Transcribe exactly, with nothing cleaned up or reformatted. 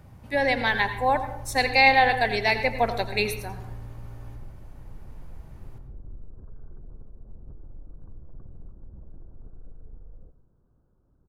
De Manacor, cerca de la localidad de Portocristo.